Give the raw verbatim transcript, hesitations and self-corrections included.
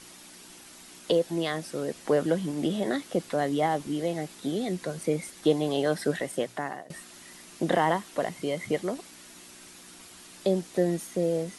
etnias o de pueblos indígenas que todavía viven aquí, entonces tienen ellos sus recetas raras, por así decirlo. Entonces